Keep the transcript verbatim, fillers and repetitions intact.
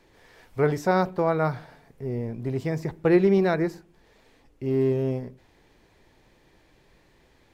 Realizadas todas las eh, diligencias preliminares, eh,